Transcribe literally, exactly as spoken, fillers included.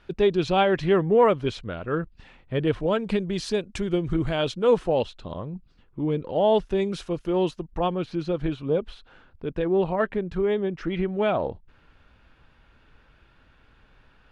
that they desire to hear more of this matter, and if one can be sent to them who has no false tongue, who in all things fulfills the promises of his lips, that they will hearken to him and treat him well.